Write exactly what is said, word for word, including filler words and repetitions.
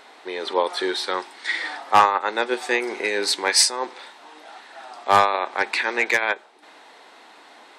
me as well too. So uh, another thing is my sump. Uh, I kind of got